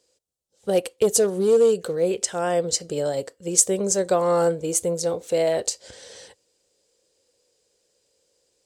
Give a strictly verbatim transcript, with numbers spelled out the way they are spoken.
like, it's a really great time to be like, these things are gone, these things don't fit.